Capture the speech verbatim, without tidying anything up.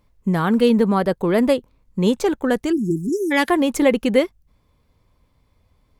நான்கைந்து மாத குழந்தை நீச்சல் குளத்தில் எவ்ளோ அழகா நீச்சல் அடிக்குது.